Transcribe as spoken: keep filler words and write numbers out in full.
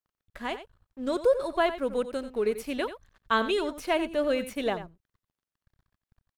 শিক্ষায় নতুন উপায় প্রবর্তন করেছিল, আমি উৎসাহিত হয়েছিলাম।